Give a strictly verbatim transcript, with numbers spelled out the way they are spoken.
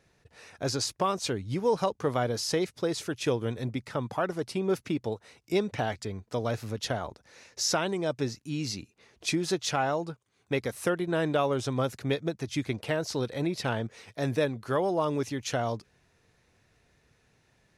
As a sponsor, you will help provide a safe place for children and become part of a team of people impacting the life of a child. Signing up is easy. Choose a child, make a thirty-nine dollars a month commitment that you can cancel at any time, and then grow along with your child.